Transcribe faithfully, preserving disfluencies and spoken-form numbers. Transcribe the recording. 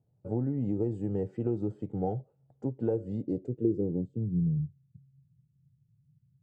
voulu y résumer philosophiquement toute la vie et toutes les inventions humaines.